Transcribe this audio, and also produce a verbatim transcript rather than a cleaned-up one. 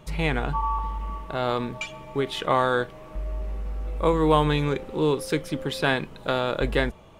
Tana, um, which are overwhelmingly, well, sixty percent uh, against